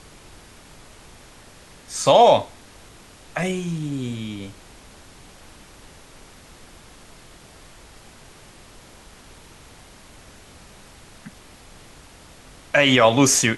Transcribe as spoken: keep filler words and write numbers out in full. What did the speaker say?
Só? Ai. Aí, ó, Lúcio,